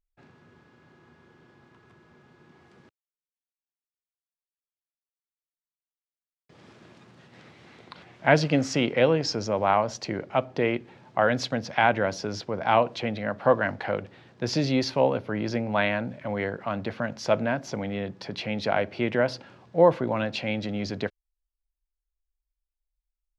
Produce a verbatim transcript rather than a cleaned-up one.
As you can see, aliases allow us to update our instruments addresses without changing our program code. This is useful if we're using LAN and we are on different subnets and we need to change the I P address, or if we want to change and use a different